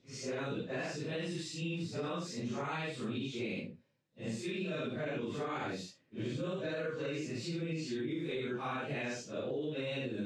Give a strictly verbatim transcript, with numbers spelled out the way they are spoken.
Now the best defensive schemes, dunks, and tries from each game. And speaking of incredible tries, there's no better place to tune into your new favorite podcast, The Old Man and the